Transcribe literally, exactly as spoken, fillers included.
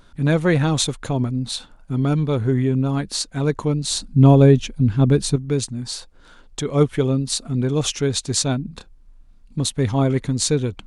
In every House of Commons, a member who unites eloquence, knowledge and habits of business to opulence and illustrious descent must be highly considered.